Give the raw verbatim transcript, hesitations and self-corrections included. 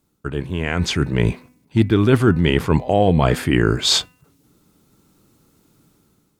and he answered me. He delivered me from all my fears.